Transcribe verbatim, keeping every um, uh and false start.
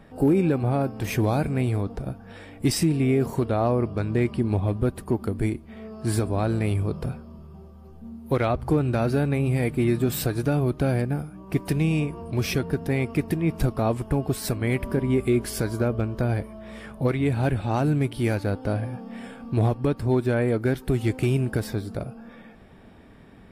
कोई लम्हा दुश्वार नहीं होता, इसीलिए खुदा और बंदे की मोहब्बत को कभी ज़वाल नहीं होता। और आपको अंदाज़ा नहीं है कि ये जो सजदा होता है ना, कितनी मुशक्क़तें, कितनी थकावटों को समेट कर ये एक सजदा बनता है, और ये हर हाल में किया जाता है। मोहब्बत हो जाए अगर तो यकीन का सजदा,